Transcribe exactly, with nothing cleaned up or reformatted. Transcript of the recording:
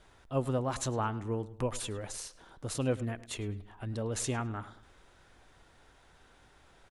Over the latter land ruled Butirus, the son of Neptune, and Elysiana.